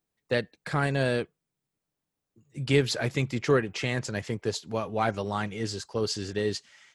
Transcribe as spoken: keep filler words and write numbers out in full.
that kind of gives, I think, Detroit a chance. And I think this, why the line is as close as it is.